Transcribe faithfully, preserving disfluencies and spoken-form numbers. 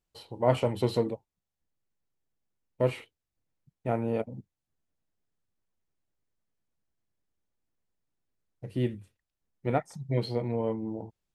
بعشق المسلسل ده فشخ يعني. اكيد من احسن المس- م- م-